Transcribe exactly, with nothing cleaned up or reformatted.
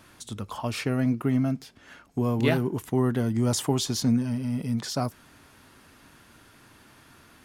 to the cost-sharing agreement well, yeah. for the U S forces in, in, in South